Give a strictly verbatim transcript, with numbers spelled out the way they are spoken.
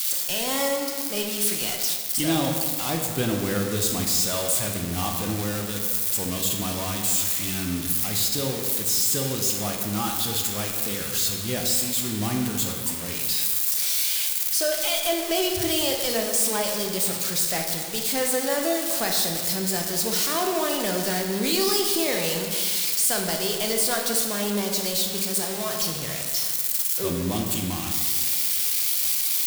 and maybe you forget. You so. know, I've been aware of this myself, having not been aware of it for most of my life, and I still, it still is like not just right there. So yes, these reminders are great. So, and, and maybe putting it in a slightly different perspective, because another question that comes up is, well, how do I know that I'm really hearing somebody and it's not just my imagination because I want to hear it? The monkey mind.